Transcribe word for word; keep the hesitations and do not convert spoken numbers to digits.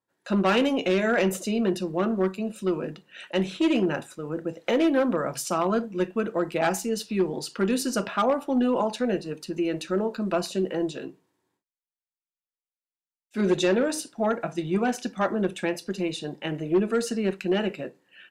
Combining air and steam into one working fluid and heating that fluid with any number of solid, liquid, or gaseous fuels produces a powerful new alternative to the internal combustion engine. Through the generous support of the U S Department of Transportation and the University of Connecticut,